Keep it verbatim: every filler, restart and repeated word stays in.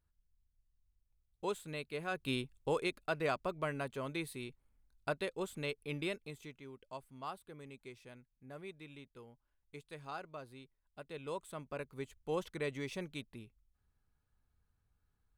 ਉਸ ਨੇ ਕਿਹਾ ਕਿ ਉਹ ਇੱਕ ਅਧਿਆਪਕ ਬਣਨਾ ਚਾਹੁੰਦੀ ਸੀ ਅਤੇ ਉਸ ਨੇ Indian institute of mass communication, ਨਵੀਂ ਦਿੱਲੀ ਤੋਂ ਇਸ਼ਤਿਹਾਰਬਾਜ਼ੀ ਅਤੇ ਲੋਕ ਸੰਪਰਕ ਵਿੱਚ ਪੋਸਟ ਗ੍ਰੈਜੂਏਸ਼ਨ ਕੀਤੀ।